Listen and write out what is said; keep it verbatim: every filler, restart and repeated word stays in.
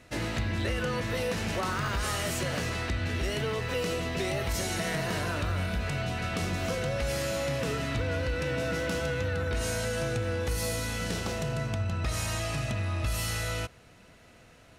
Little bit wiser, little bit bitter now.